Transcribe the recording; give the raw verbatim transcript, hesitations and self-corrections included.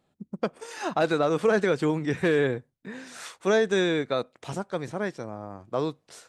아, 근데 나도 후라이드가 좋은 게, 후라이드가 바삭감이 살아있잖아. 나도